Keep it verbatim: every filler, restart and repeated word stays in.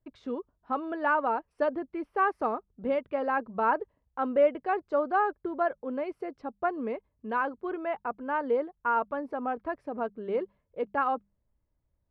भिक्षु हम्मलावा सद्धतिस्सासँ भेंट कयलाक बाद अम्बेडकर चौदह अक्टूबर उन्नैस सए छप्पन मे नागपुरमे अपना लेल आ अपन समर्थक सभक लेल एकटा